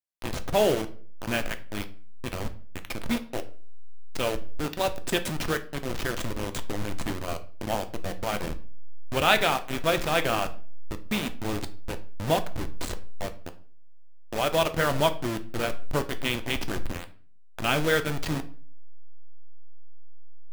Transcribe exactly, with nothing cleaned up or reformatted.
is cold, and that actually, you know, makes your feet cold. So there's lots of tips and tricks. I'm going to share some of those going into uh, tomorrow Football Friday. What I got, the advice I got for feet was that muck boots. So I bought a pair of muck boots for that perfect game Patriots game, and I wear them to